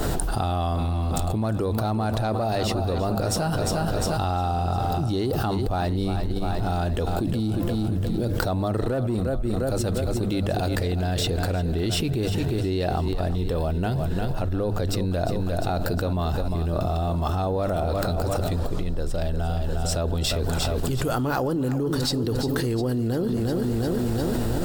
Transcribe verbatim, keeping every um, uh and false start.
kuma doka ma ta ba a shugaban ƙasa ya yi amfani da kuɗi kamar rabin kasafin kuɗi da aka yi na shekaran da ya shige zai yi amfani da wannan har lokacin da aka gama muhawara kan kasafin kuɗi da za na sabon shekara. To amma a wannan lokacin da kuka yi wannan